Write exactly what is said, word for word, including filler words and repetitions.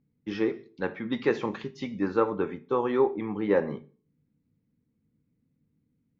G. La publication critique des œuvres de Vittorio Imbriani.